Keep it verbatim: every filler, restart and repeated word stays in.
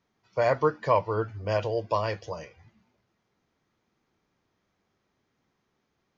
Fabric-covered metal biplane.